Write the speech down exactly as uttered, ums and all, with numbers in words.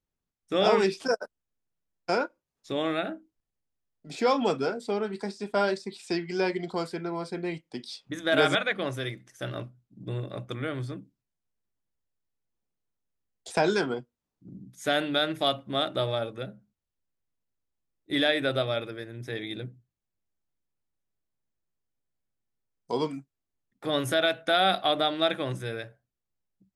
Sonra Ama işte ha? sonra Bir şey olmadı. Sonra birkaç defa işte Sevgililer Günü konserine konserine gittik. biz Biraz beraber de konsere gittik. Sen hat- bunu hatırlıyor musun? senle mi? Sen, ben, Fatma da vardı. İlayda da vardı benim sevgilim. Oğlum Konser hatta Adamlar konseri.